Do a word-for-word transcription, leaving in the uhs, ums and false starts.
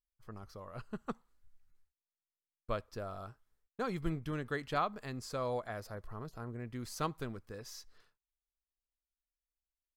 for Noxora. But uh, no, you've been doing a great job. And so, as I promised, I'm going to do something with this.